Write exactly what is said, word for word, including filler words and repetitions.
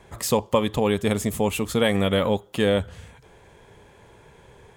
soppa vid torget i Helsingfors och så regnade och... Eh,